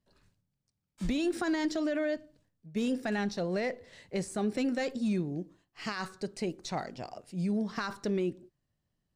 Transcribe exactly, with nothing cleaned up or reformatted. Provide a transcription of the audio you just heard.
being financial literate, being financial lit is something that you have to take charge of. You have to make